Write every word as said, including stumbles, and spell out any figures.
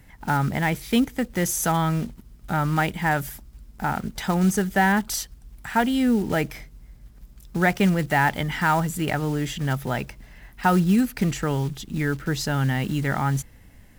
Um, and I think that this song uh, might have um, tones of that. How do you, like, reckon with that, and how has the evolution of, like, how you've controlled your persona either on